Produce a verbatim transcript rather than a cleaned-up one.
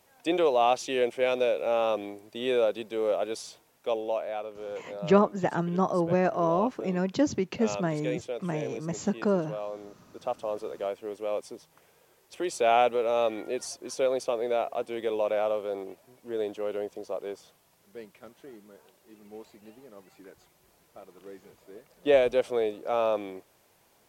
Didn't do it last year and found that um, the year that I did do it, I just got a lot out of it. Uh, Jobs that I'm not aware of, you know, just because um, my just my my circle. Well, and the tough times that they go through as well. It's just, it's pretty sad, but um, it's it's certainly something that I do get a lot out of and really enjoy doing things like this. Being country, even more significant. Obviously, that's part of the reason it's there. Yeah, definitely. Um,